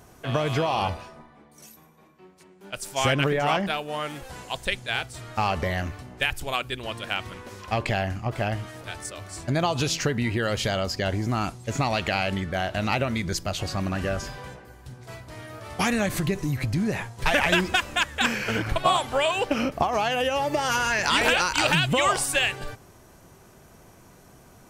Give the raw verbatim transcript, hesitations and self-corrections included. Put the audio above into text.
Bro, draw. That's fine. Zenri I can drop that one. I'll take that. Oh, damn. That's what I didn't want to happen. Okay, okay. That sucks. And then I'll just tribute Hero Shadow Scout. He's not, it's not like I need that. And I don't need the special summon, I guess. Why did I forget that you could do that? I, I, Come on, bro. All right. I, I'm, I, you I, have, I, you have bro. your set.